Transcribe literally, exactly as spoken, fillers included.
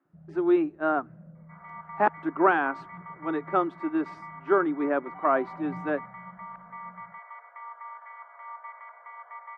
that we uh, have to grasp when it comes to this journey we have with Christ is that